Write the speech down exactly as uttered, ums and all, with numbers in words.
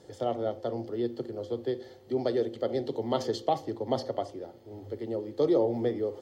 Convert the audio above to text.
empezar a redactar un proyecto que nos dote de un mayor equipamiento con más espacio, con más capacidad, un pequeño auditorio o un medio